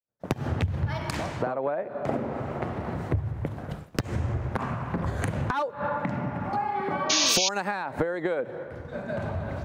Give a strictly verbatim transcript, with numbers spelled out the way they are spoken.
That away. Out. Four and a half. Very good.